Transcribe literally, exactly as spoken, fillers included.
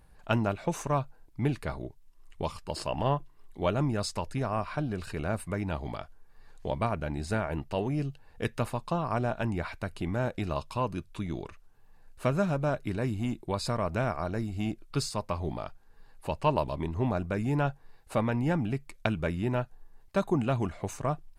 أن الحفرة ملكه، واختصما ولم يستطيعا حل الخلاف بينهما، وبعد نزاع طويل اتفقا على أن يحتكما إلى قاضي الطيور، فذهبا إليه وسردا عليه قصتهما، فطلب منهما البينة، فمن يملك البينة تكن له الحفرة